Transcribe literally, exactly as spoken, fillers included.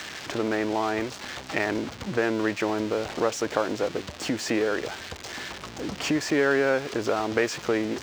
to the main line and then rejoin the rest of the cartons at the Q C area. The Q C area is um, basically